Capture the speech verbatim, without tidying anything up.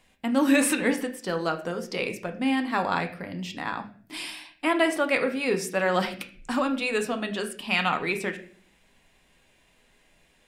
and the listeners that still love those days, but man, how I cringe now. And I still get reviews that are like, O M G, this woman just cannot research.